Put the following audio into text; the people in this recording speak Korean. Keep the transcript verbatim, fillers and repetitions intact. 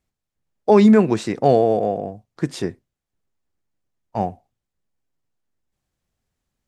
어, 임용고시. 어, 어, 어, 어. 그치. 어.